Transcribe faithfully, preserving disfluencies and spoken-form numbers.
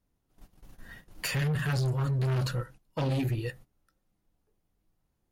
Ken has one daughter, Olivia.